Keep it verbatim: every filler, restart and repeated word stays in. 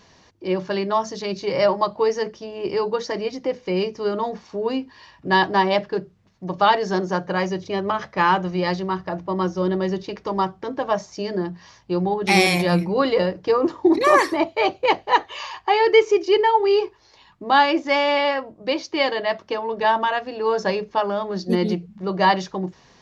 Eu falei, nossa, gente, é uma coisa que eu gostaria de ter feito, eu não fui, na, na época, eu, vários anos atrás, eu tinha marcado, viagem marcada para a Amazônia, mas eu tinha que tomar tanta vacina, eu morro de medo de É. agulha, que eu não tomei. Aí eu decidi não ir. Mas é besteira, né? Porque é um lugar maravilhoso. Aí falamos, né, de lugares como